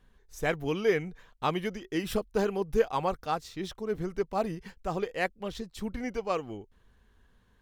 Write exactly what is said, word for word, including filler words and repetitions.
Sir বললেন আমি যদি এই সপ্তাহের মধ্যে আমার কাজ শেষ করে ফেলতে পারি তাহলে এক মাসের ছুটি নিতে পারব।